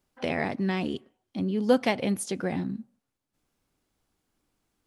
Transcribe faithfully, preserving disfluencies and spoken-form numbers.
there at night and you look at Instagram